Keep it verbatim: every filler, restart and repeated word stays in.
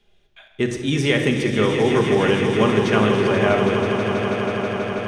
It's easy, I think, to go overboard, and one of the challenges I have with